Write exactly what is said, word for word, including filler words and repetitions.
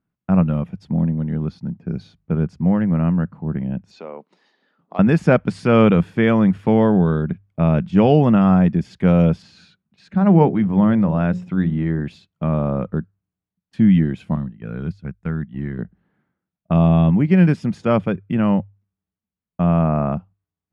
I don't know if it's morning when you're listening to this, but it's morning when I'm recording it. So on this episode of Failing Forward, uh, Joel and I discuss just kind of what we've learned the last three years, uh, or two years farming together. This is our third year. Um, we get into some stuff, you know, uh,